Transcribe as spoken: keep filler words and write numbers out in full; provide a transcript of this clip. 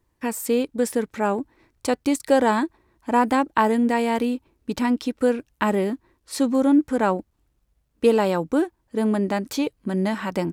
माखासे बोसोरफ्राव छत्तीसगढ़आ रादाब आरोंदायारि बिथांखिफोर आरो सुबुरुनफोराव बेलायावबो रोंमोन्दांथि मोननो हादों।